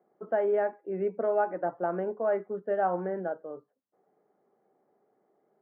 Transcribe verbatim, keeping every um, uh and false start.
Entrenatzailea idi probak eta flamenkoa ikustera omen datoz.